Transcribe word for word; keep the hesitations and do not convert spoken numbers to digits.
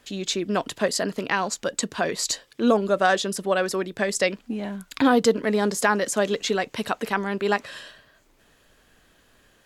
YouTube not to post anything else, but to post longer versions of what I was already posting. Yeah. And I didn't really understand it, so I'd literally like pick up the camera and be like,